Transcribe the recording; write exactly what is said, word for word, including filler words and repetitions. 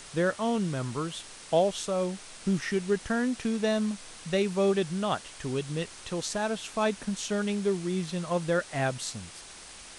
their own members, also, who should return to them, they voted not to admit till satisfied concerning the reason of their absence.